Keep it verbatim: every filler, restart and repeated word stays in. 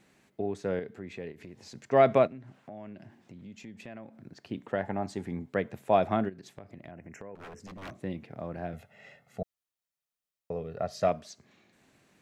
Also appreciate it if you hit the subscribe button on the YouTube channel. And let's keep cracking on, see if we can break the five hundred. It's fucking out of control. I did not think I would have four followers, uh, subs.